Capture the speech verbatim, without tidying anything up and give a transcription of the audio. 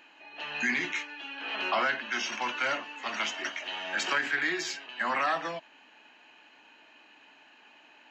unique avec des supporters fantastiques. Estoy feliz et honrado